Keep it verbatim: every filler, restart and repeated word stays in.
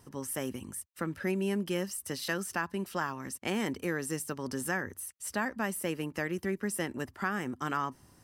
savings. From premium gifts to show-stopping flowers and irresistible desserts, start by saving thirty-three percent with Prime on all